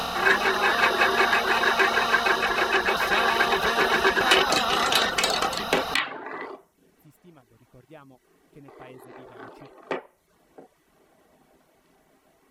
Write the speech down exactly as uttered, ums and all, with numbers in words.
Si stima, lo ricordiamo, che nel paese vivano circa